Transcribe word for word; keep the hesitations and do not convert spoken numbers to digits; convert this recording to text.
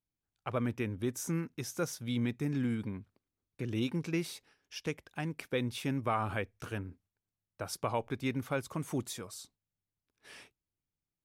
Aber mit den Witzen ist das wie mit den Lügen. Gelegentlich steckt ein Quäntchen Wahrheit drin. Das behauptet jedenfalls Konfuzius.